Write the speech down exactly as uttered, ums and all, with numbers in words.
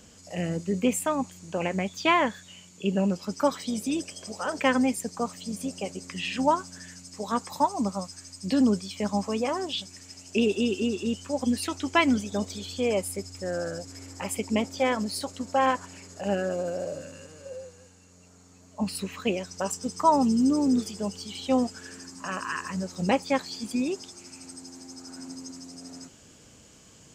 euh, de descente dans la matière et dans notre corps physique, pour incarner ce corps physique avec joie, pour apprendre de nos différents voyages et, et, et pour ne surtout pas nous identifier à cette, euh, à cette matière, ne surtout pas euh, en souffrir. Parce que quand nous nous identifions à, à notre matière physique,